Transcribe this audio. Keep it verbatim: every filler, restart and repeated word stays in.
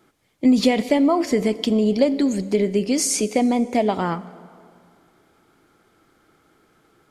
Nger tamawt d akken yella-d ubeddel deg-s si tama n talɣa.